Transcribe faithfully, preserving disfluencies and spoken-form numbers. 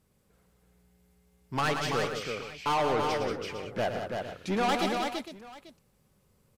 My church, our church, better, better. Do you know I can, I can, you know I can.